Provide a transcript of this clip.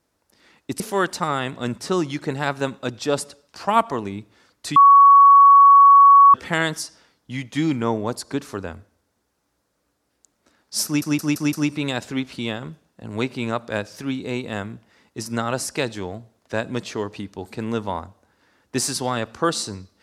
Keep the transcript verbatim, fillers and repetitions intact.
It's for a time until you can have them adjust properly to your parents. You do know what's good for them. Sleep, sleep, sleep, sleeping at three p.m. and waking up at three a.m. is not a schedule that mature people can live on. This is why a person